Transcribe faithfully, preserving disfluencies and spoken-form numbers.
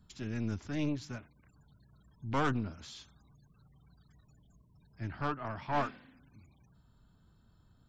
in the things that burden us and hurt our heart